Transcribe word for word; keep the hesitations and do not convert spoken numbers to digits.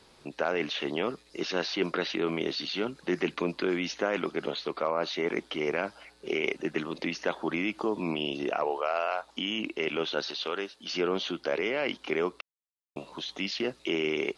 del Señor. Esa siempre ha sido mi decisión desde el punto de vista de lo que nos tocaba hacer, que era eh, desde el punto de vista jurídico. Mi abogada y eh, los asesores hicieron su tarea y creo que con justicia eh,